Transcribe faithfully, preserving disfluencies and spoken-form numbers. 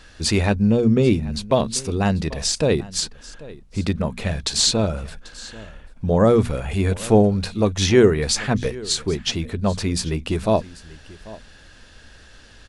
As he had no means but the landed estates, he did not care to serve. Moreover, he had formed luxurious habits which he could not easily give up.